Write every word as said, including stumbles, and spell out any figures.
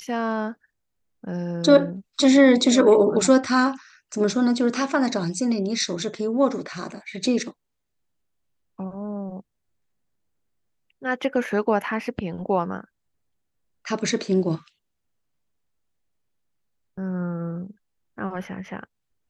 下，就嗯，就是就是我我我说它怎么说呢？就是它放在照相机里，你手是可以握住它的，是这种。哦，那这个水果它是苹果吗？它不是苹果。嗯，让我想想，